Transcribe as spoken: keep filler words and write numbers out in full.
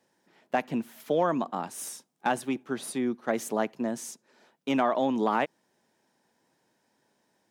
that can form us as we pursue Christ-likeness in our own life.